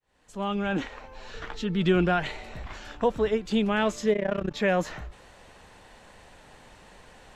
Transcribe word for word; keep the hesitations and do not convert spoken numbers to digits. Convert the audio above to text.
This long run should be doing about hopefully eighteen miles today out on the trails.